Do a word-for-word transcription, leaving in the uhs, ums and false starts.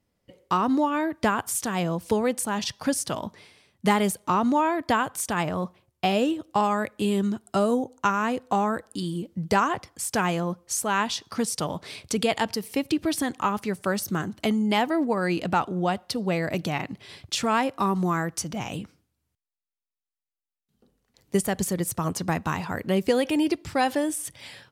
armoire.style forward slash crystal. That is armoire.style, A R M O I R E dot style slash crystal to get up to fifty percent off your first month and never worry about what to wear again. Try Armoire today. This episode is sponsored by ByHeart, and I feel like I need to preface